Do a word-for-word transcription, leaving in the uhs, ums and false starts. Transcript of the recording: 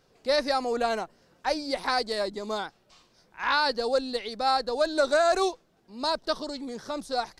كيف يا مولانا؟ أي حاجة يا جماعة عادة ولا عبادة ولا غيره ما بتخرج من خمسة أحكام.